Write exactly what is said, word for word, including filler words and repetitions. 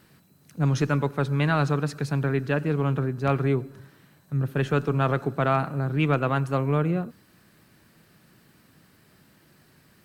La moció tampoc fa esment a les obres que s'han realitzat i es volen realitzar al riu. Em refereixo a tornar a recuperar la riba d'abans del Glòria